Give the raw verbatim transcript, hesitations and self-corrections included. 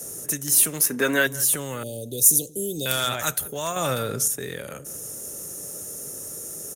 cette édition, cette dernière édition euh, de la saison un à, ouais. à trois, euh, c'est... Euh...